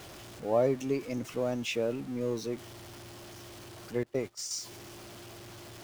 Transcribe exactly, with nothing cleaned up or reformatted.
Widely influential music critics.